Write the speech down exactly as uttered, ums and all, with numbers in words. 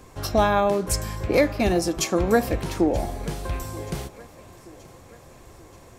clouds. The Aircan is a terrific tool.